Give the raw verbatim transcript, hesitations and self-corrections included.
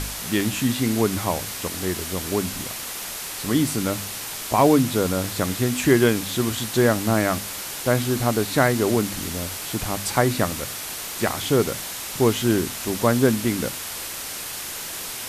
连续性问号种类的这种问题啊。什么意思呢？发问者呢想先确认是不是这样那样，但是他的下一个问题呢是他猜想的、假设的，或是主观认定的。